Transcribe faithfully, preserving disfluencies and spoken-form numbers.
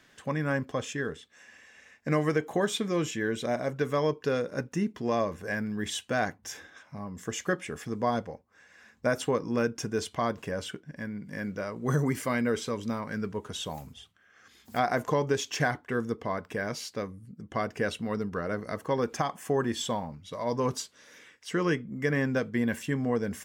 twenty-nine plus years. And over the course of those years, I've developed a, a deep love and respect um, for Scripture, for the Bible. That's what led to this podcast and, and uh, where we find ourselves now in the book of Psalms. Uh, I've called this chapter of the podcast, of the podcast More Than Bread, I've, I've called it Top forty Psalms, although it's it's really going to end up being a few more than